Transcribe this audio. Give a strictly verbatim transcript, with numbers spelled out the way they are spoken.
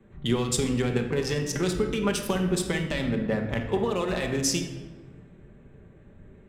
You also enjoy their presence. It was pretty much fun to spend time with them, and overall I will see